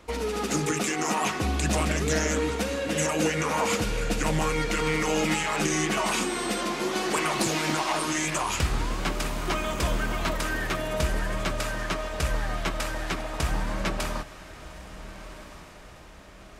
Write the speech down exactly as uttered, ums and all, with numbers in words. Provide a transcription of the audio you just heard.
The beginner, keep on the game, me a winner. Your man them know me a leader. When I come in the arena.